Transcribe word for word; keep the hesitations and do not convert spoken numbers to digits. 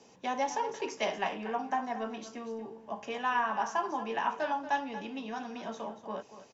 Yeah, there are some cliques that like you long time never meet still okay lah, but some will be like after long time you didn't meet you want to meet also awkward